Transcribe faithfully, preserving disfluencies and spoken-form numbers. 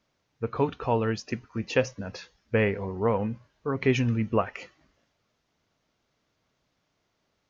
The coat color is typically chestnut, bay or roan, or occasionally black.